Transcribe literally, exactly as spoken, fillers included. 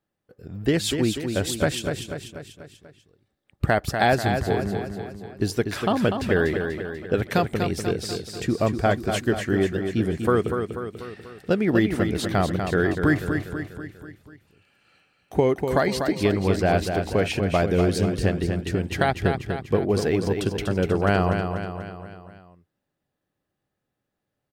This, this week, week especially, especially, perhaps, perhaps as important, as important is the is commentary, commentary that accompanies this to unpack the scripture even, even further. Let me read from this commentary briefly. Quote, Christ again was asked a question by those intending to entrap him, but was able to turn it around.